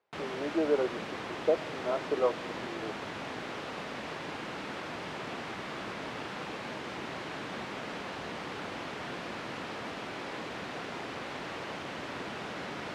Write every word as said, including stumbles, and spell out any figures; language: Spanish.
En medio de la dificultad nace la oportunidad.